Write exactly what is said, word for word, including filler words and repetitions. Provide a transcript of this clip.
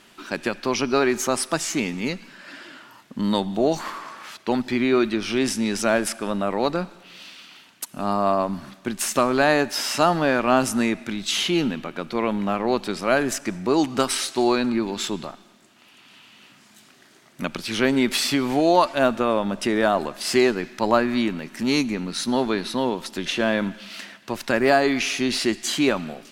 хотя тоже говорится о спасении, но Бог в том периоде жизни израильского народа представляет самые разные причины, по которым народ израильский был достоин его суда. На протяжении всего этого материала, всей этой половины книги мы снова и снова встречаем повторяющуюся тему